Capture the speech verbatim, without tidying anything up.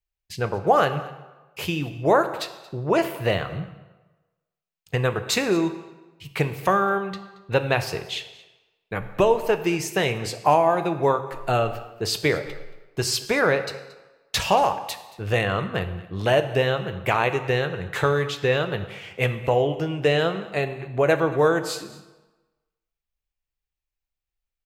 So number one, he worked with them. And number two, he confirmed the message. Now, both of these things are the work of the Spirit. The Spirit taught them and led them and guided them and encouraged them and emboldened them and whatever words